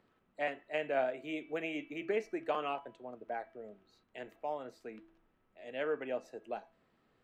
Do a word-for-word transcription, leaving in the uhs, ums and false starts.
And and uh, he when he he basically gone off into one of the back rooms and fallen asleep, and everybody else had left.